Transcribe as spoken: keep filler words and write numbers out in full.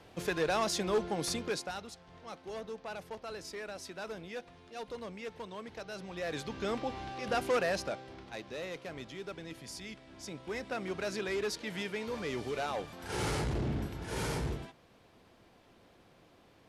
O federal assinou com cinco estados um acordo para fortalecer a cidadania e a autonomia econômica das mulheres do campo e da floresta. A ideia é que a medida beneficie cinquenta mil brasileiras que vivem no meio rural.